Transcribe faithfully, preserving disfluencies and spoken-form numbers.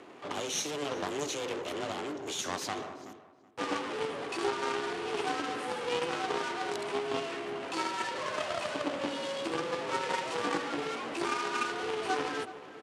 ഐശ്വര്യങ്ങൾ വന്നു ചേരും എന്നതാണ് വിശ്വാസം.